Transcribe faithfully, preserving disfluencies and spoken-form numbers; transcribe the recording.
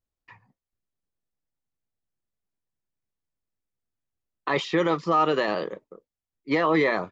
I should have thought of that. Yeah, oh yeah.